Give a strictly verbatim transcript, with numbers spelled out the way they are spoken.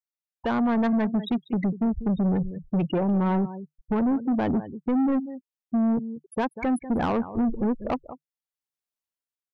da mal nach einer Geschichte gesucht und die möchte ich mir gerne mal vorlesen, weil ich finde, die sagt ganz viel aus und ist auch